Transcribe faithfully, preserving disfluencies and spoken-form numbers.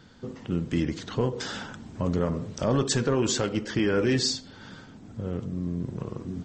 პირიქით, ხო? მაგრამ ალბათ ცენტრალური საკითხი არის